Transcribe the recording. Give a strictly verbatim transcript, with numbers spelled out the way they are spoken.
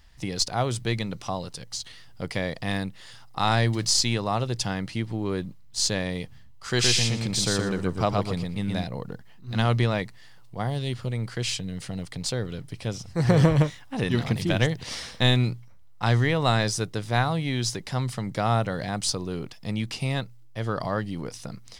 atheist, I was big into politics, okay? And I would see a lot of the time people would say Christian, Christian conservative, conservative, Republican, Republican in, in that order. Mm-hmm. And I would be like, why are they putting Christian in front of conservative? Because I didn't know confused. any better. And I realized that the values that come from God are absolute, and you can't ever argue with them.